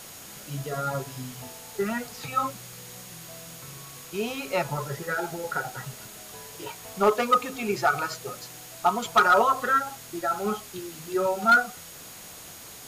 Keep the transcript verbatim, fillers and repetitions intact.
Villavicencio y, eh, por decir algo, Cartagena. Bien, no tengo que utilizarlas todas. Vamos para otra, digamos, idioma